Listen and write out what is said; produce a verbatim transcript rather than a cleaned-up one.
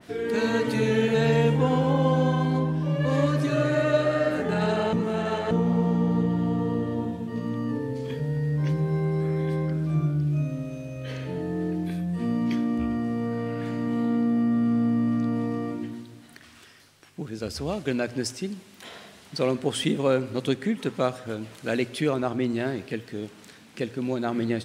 Que tu es bon, ô Dieu d'amour. Vous pouvez vous asseoir, Glenak Nestil. Nous allons poursuivre notre culte par la lecture en arménien et quelques, quelques mots en arménien.